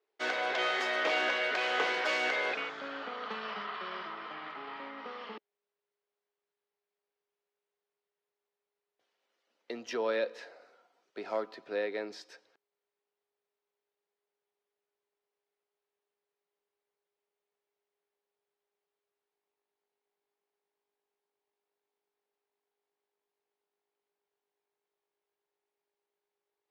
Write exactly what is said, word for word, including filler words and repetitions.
Enjoy it. Be hard to play against.